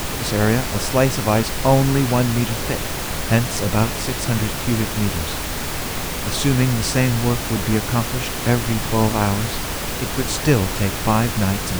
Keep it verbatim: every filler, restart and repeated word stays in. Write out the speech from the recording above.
This area, a slice of ice only one meter thick, hence about six hundred cubic meters. Assuming the same work would be accomplished every twelve hours, it would still take five nights and